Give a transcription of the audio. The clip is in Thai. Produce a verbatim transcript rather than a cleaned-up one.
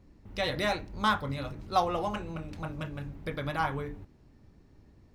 แกอยากได้มากกว่านี้เหรอเราเราว่ามันมันมันมันเป็นไปไม่ได้เว้ย